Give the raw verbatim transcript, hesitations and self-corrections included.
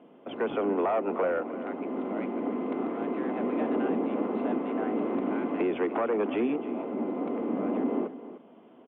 Grissom, loud and clear. Roger, have we got an I P from seventy-nine? He's reporting a G.